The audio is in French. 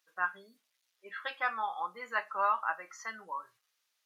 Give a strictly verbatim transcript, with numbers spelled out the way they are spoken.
de Paris est fréquemment en désaccord avec Seinwald.